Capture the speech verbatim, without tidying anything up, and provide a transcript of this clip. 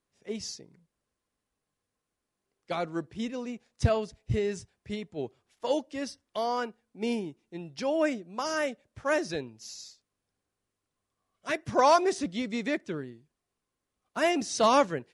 facing. God repeatedly tells his people, focus on me. Enjoy my presence. I promise to give you victory. I am sovereign.